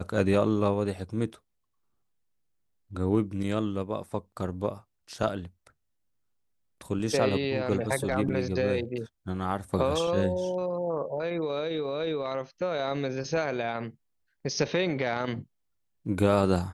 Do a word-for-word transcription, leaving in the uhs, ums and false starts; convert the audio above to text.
ادي يلا وادي حكمته. جاوبني يلا بقى، فكر بقى، تشقلب. تدخليش ده على ايه يا جوجل عم بس الحاجة وتجيب عاملة ازاي الإجابات. دي؟ أنا عارفك غشاش. اه ايوه ايوه ايوه عرفتها يا عم، دي سهلة يا عم. السفنجة يا عم. جدع.